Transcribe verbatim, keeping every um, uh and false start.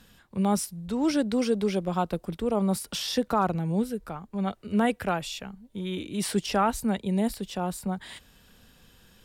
У нас дуже-дуже-дуже багата культура, у нас шикарна музика, вона найкраща, і, і сучасна, і не сучасна.